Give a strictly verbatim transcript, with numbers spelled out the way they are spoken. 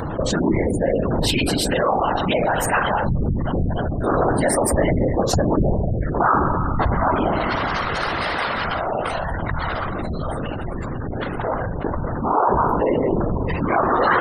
Potrzebujecie ćwiczyć trenować, biegać, skakać. Ludzie są wtedy, potrzebują. Mam.